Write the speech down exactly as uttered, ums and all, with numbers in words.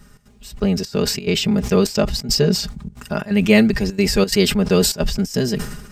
explains association with those substances. Uh, and again, because of the association with those substances, it